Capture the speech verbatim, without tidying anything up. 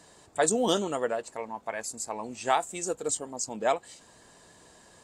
Faz um ano, na verdade, que ela não aparece no salão. Já fiz a transformação dela.